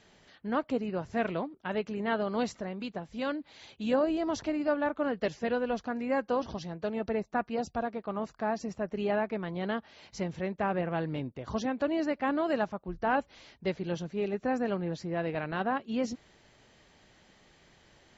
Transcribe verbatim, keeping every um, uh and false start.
No ha querido hacerlo, ha declinado nuestra invitación y hoy hemos querido hablar con el tercero de los candidatos, José Antonio Pérez Tapias, para que conozcas esta tríada que mañana se enfrenta verbalmente. José Antonio es decano de la Facultad de Filosofía y Letras de la Universidad de Granada y es